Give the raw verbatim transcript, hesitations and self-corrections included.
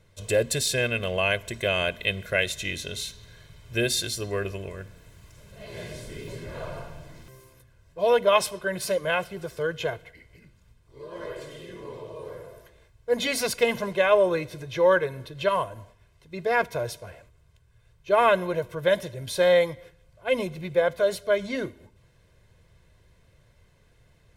dead to sin and alive to God in Christ Jesus. This is the word of the Lord. Thanks be to God. The Holy Gospel according to Saint Matthew, the third chapter. Glory to you, O Lord. Then Jesus came from Galilee to the Jordan to John to be baptized by him. John would have prevented him, saying, I need to be baptized by you,